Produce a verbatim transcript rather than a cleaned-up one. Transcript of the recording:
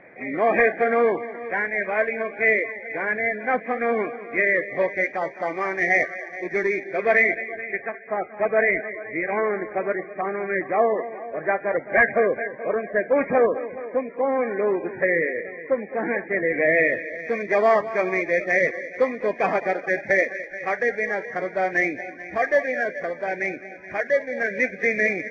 नोहे सुनो, गाने वालियों के गाने न सुनो, ये धोखे का सामान है। उजड़ी कब्रें, शिकस्ता कब्रें, वीरान कब्रिस्तानों में जाओ और जाकर बैठो और उनसे पूछो तुम कौन लोग थे, तुम कहाँ चले गए, तुम जवाब क्यों नहीं देते। तुम तो कहा करते थे साढ़े बिना सरदा नहीं, साढ़े बिना सरदा नहीं, साढ़े बिना निभदी नहीं।